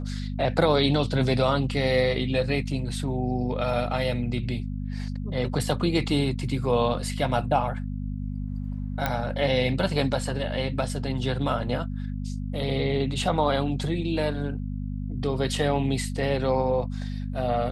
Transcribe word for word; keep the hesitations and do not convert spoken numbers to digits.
Eh, però inoltre vedo anche il rating su eh, IMDb. Ok. Eh, questa qui che ti, ti dico si chiama Dar. Eh, è in pratica è basata, è basata in Germania. E, diciamo è un thriller dove c'è un mistero eh,